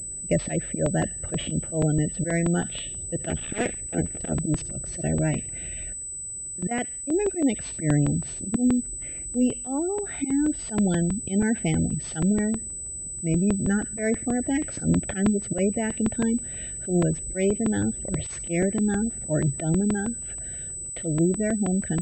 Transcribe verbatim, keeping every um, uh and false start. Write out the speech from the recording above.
I guess I feel that push and pull, and it's very much at the heart of, of these books that I write. That immigrant experience, we all have someone in our family, somewhere, maybe not very far back, sometimes it's way back in time, who was brave enough or scared enough or dumb enough to leave their home country